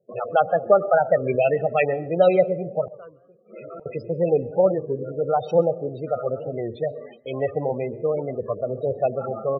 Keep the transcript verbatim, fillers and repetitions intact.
En la planta actual, para terminar esa vaina, de una vía que es importante, porque este es el emporio turístico, es la zona turística por excelencia en este momento en el departamento de Caldas, en todo